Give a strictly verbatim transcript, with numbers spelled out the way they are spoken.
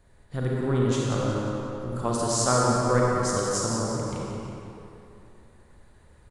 It had a greenish color and caused a silent brightness like summer lightning.